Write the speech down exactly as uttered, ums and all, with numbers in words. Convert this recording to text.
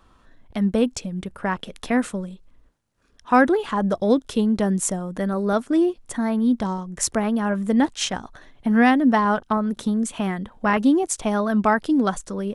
and begged him to crack it carefully. Hardly had the old king done so than a lovely tiny dog sprang out of the nutshell and ran about on the king's hand, wagging its tail and barking lustily